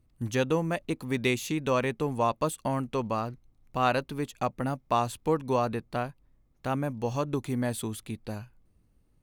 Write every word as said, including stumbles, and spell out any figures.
ਜਦੋਂ ਮੈਂ ਇੱਕ ਵਿਦੇਸ਼ੀ ਦੌਰੇ ਤੋਂ ਵਾਪਸ ਆਉਣ ਤੋਂ ਬਾਅਦ ਭਾਰਤ ਵਿੱਚ ਆਪਣਾ ਪਾਸਪੋਰਟ ਗੁਆ ਦਿੱਤਾ ਤਾਂ ਮੈਂ ਬਹੁਤ ਦੁਖੀ ਮਹਿਸੂਸ ਕੀਤਾ।